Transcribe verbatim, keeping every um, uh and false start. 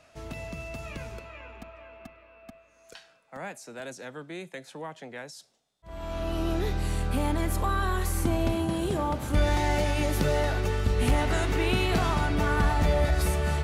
All right, so that is Everbee. Thanks for watching, guys. And it's why I sing your praise will ever be on my